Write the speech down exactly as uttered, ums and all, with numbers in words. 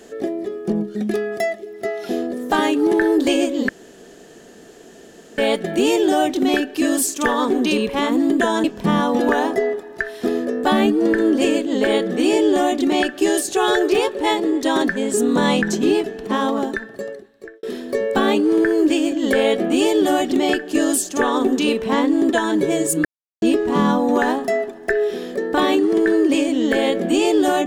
Finally, let the Lord make you strong, depend on power. Finally, let the Lord make you strong, depend on His mighty power. Finally, let the Lord make you strong, depend on His mighty power. Finally, let the Lord